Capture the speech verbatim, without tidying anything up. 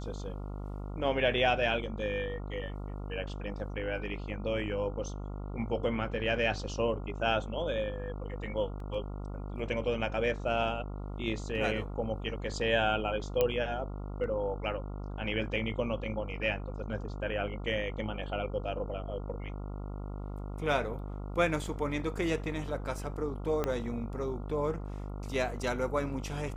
Sí, sí. No, miraría de alguien de, que, que tuviera experiencia previa dirigiendo y yo, pues, un poco en materia de asesor, quizás, ¿no? De, porque tengo, lo tengo todo en la cabeza y sé claro. cómo quiero que sea la historia, pero, claro, a nivel técnico no tengo ni idea, entonces necesitaría a alguien que, que manejara el cotarro para, por mí. Claro. Bueno, suponiendo que ya tienes la casa productora y un productor, ya, ya luego hay muchas